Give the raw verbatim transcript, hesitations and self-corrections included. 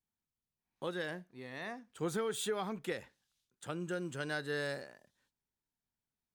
어제 예. 조세호 씨와 함께 전전전야제